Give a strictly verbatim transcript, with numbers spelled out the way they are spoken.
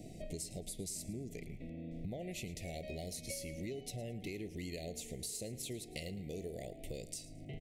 This helps with smoothing. Monitoring tab allows you to see real-time data readouts from sensors and motor output.